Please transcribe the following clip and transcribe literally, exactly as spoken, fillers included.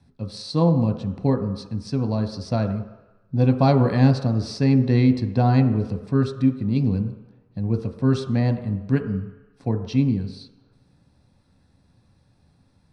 of so much importance in civilized society that if I were asked on the same day to dine with the first Duke in England and with the first man in Britain for genius,